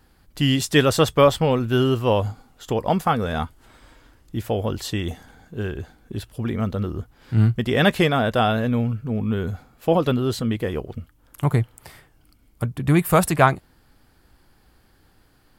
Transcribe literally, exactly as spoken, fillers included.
De stiller så spørgsmål ved, hvor stort omfanget er i forhold til øh, problemerne dernede. Mm. Men de anerkender, at der er nogle, nogle øh, forhold dernede, som ikke er i orden. Okay. Og det, det er jo ikke første gang,